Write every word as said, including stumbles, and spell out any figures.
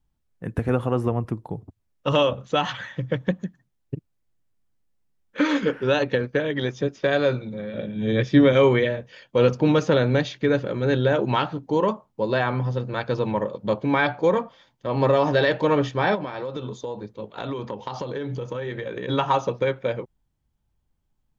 انت كده خلاص ضمنت الجون. اه صح. لا كان فيها جلitchات فعلا آه، غشيمة قوي يعني. ولا تكون مثلا ماشي كده في امان الله ومعاك الكوره، والله يا عم حصلت معايا كذا مره، بكون معايا الكوره تمام، مره واحده الاقي الكوره مش معايا ومع الواد اللي قصادي، طب قال له طب حصل امتى طيب، يعني ايه اللي حصل طيب فاهم.